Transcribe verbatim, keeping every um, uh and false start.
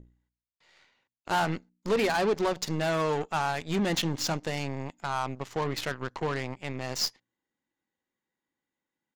Um, Lydia, I would love to know, uh, you mentioned something um, before we started recording in this.